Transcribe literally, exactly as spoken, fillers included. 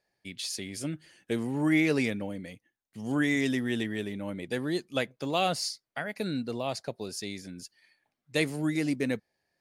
each season. They really annoy me. Really, really, really annoy me. They re- like the last, I reckon the last couple of seasons, they've really been a